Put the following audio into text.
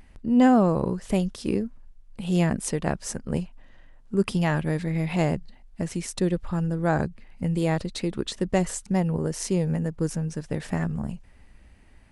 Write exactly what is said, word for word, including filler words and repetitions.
"No, thank you," he answered absently, looking out over her head as he stood upon the rug in the attitude which the best men will assume in the bosoms of their family.